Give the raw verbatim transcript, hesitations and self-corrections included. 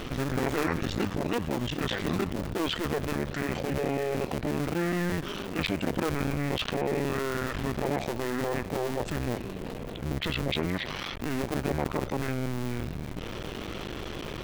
Disney, ¿por qué? Pues es que, es que rápidamente juega la Copa del Rey, es otro premio en la escala de, de trabajo que ya el cual haciendo muchísimos años, y yo creo que va a marcar también